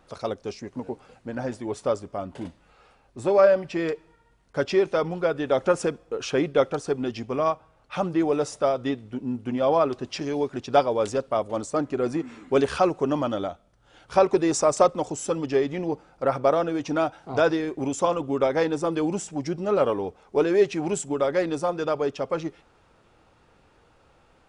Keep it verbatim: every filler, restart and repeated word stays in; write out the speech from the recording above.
خلک تشویق نکړو من حیث د استاد د پوهنتون. زه وایم چې که چېرته مونږ د ډاکټر صاحب شهید ډاکټر صاحب نجیب الله هم دې ولس ته د دنیاوالو ته چغې وکړي چې دغه وضعیت په افغانستان کې راځي، ولې خلکو نه منله. خلکو د احساسات نه خصوصا مجاهدینو رهبرانو وی چې نه دا د روسانو ګوډاګی نظام د وروس وجود نه لرلو، ولې وی چې وروس ګوډاګی نظام دی دا باید چاپه شي.